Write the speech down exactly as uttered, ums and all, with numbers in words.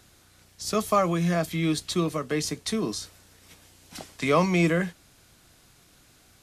So far we have used two of our basic tools, the ohm meter